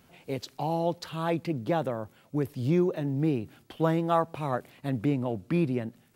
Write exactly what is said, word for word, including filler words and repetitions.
It's all tied together with you and me playing our part and being obedient